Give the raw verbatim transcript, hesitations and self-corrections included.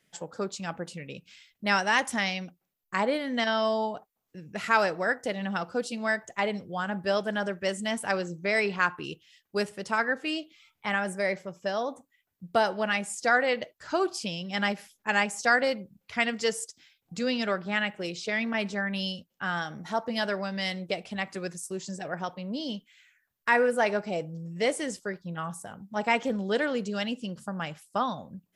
actual coaching opportunity. Now at that time, I didn't know how it worked. I didn't know how coaching worked. I didn't want to build another business. I was very happy with photography and I was very fulfilled. But when I started coaching and I, and I started kind of just doing it organically, sharing my journey, um, helping other women get connected with the solutions that were helping me, I was like, okay, this is freaking awesome. Like I can literally do anything from my phone.